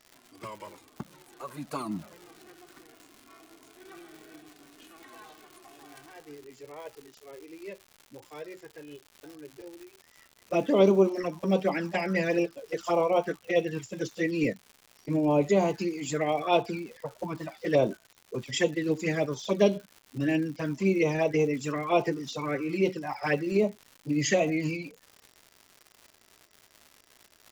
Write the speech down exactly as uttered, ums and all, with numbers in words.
תודה רבה לך. אביטן. هذه الإجراءات الإسرائيلية مخالفة للقانون الدولي. لا تعرب المنظمة عن دعمها لقرارات القيادة الفلسطينية في مواجهة إجراءات حكومة الاحتلال، وتشدد في هذا الصدد من تنفيذ هذه الإجراءات الإسرائيلية الأحادية من شأنه